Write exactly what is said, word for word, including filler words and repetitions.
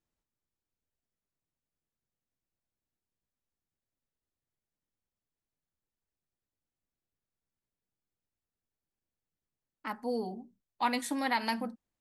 আপু, অনেক সময় রান্না করতে